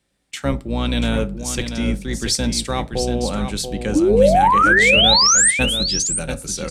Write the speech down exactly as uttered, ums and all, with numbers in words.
Trump won in a sixty-three percent straw poll um, just because only MAGA heads showed up. That's the gist of that episode.